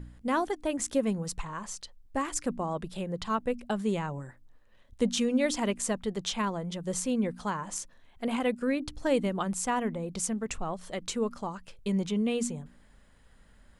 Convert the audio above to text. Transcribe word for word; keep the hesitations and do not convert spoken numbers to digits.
Now that Thanksgiving was past, basketball became the topic of the hour. The juniors had accepted the challenge of the senior class and had agreed to play them on Saturday, December twelfth at two o'clock in the gymnasium.